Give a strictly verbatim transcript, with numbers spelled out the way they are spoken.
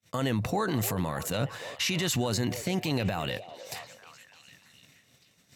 unimportant for Martha. She just wasn't thinking about it.